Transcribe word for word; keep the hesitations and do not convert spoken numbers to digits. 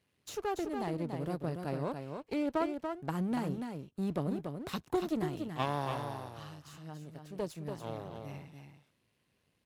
추가되는 나이를 뭐라고 할까요? 일 번, 일 번 만나이, 나이. 이 번, 이 번 밥공기 나이. 아, 아 중요합니다. 둘 다 중요하죠. 어. 네.